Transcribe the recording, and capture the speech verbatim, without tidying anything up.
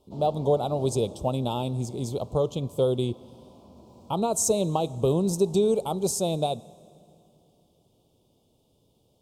Melvin Gordon, I don't know, was he like twenty-nine? He's he's approaching thirty. I'm not saying Mike Boone's the dude. I'm just saying that